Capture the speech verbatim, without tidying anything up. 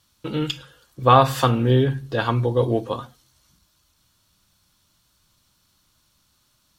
War van Mill der Hamburger Oper.